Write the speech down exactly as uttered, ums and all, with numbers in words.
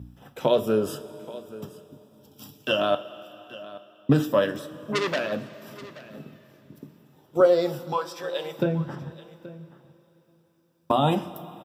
causes uh, uh, misfires. Really bad. Rain, moisture, anything. Mine?